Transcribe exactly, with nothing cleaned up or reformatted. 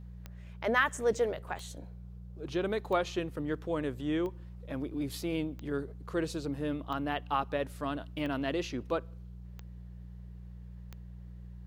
And that's a legitimate question. Legitimate question from your point of view, and we, we've seen your criticism of him on that op-ed front and on that issue. But